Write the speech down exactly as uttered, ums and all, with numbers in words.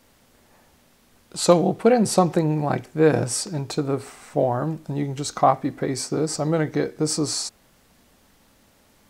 So we'll put in something like this into the form, and you can just copy paste this. I'm going to get, this is